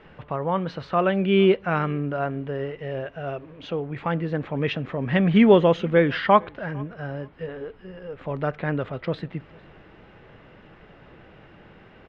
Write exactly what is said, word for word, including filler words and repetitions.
Parwan, Mister Salangi, and and uh, uh, um, so we find this information from him. He was also very shocked and uh, uh, for that kind of atrocity.